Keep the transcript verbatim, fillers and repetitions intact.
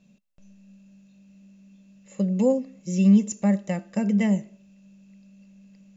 футбол зенит спартак когда